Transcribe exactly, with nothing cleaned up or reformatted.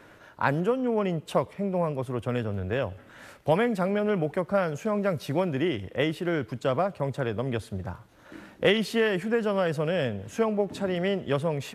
안전요원인 척 행동한 것으로 전해졌는데요. 범행 장면을 목격한 수영장 직원들이 A씨를 붙잡아 경찰에 넘겼습니다. A씨의 휴대전화에서는 수영복 차림인 여성